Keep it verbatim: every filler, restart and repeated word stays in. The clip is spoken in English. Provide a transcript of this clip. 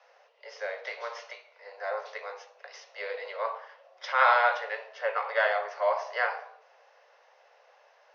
is uh, you take one stick and the other one take one like spear, and then you all charge and then try to knock the guy off his horse. Yeah.